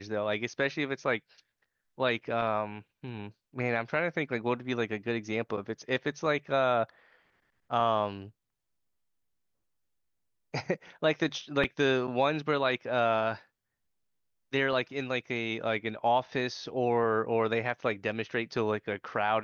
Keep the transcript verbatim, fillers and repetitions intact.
though, like especially if it's like like um hmm, man, I'm trying to think like what would be like a good example if it's if it's like uh um like the ch- like the ones where like uh they're like in like a like an office or or they have to like demonstrate to like a crowd